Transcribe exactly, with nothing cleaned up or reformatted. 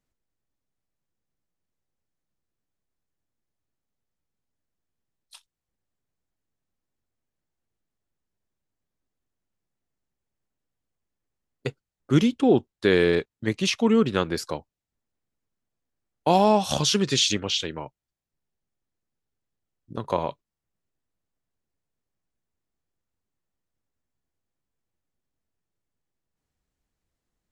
え、ブリトーってメキシコ料理なんですか？ああー、初めて知りました、今。なんか、